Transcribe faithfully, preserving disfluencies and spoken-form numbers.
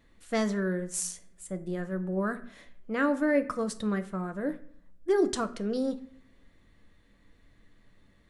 "Feathers," said the other boar, now very close to my father. "They'll talk to me."